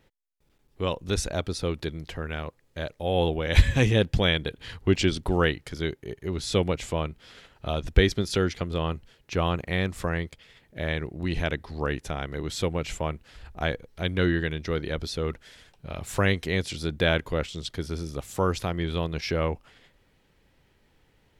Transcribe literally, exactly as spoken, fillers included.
Well, this episode didn't turn out at all the way I had planned it, which is great because it, it was so much fun. Uh, the Basement Surge comes on, John and Frank, and we had a great time. It was so much fun. I, I know you're going to enjoy the episode. Uh, Frank answers the dad questions because this is the first time he was on the show.